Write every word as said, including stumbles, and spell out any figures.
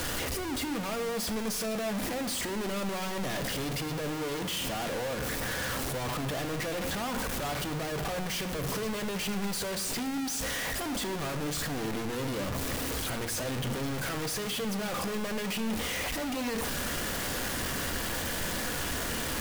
From Two Harlows, Minnesota, and streaming online at k t w h dot org. Welcome to Energetic Talk, brought to you by a partnership of Clean Energy Resource Teams and Two Harbors Community Radio. I'm excited to bring you conversations about clean energy and give you